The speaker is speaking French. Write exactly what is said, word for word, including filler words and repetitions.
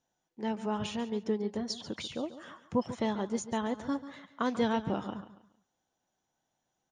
N'avoir jamais donné d'instructions pour faire disparaître un des rapports.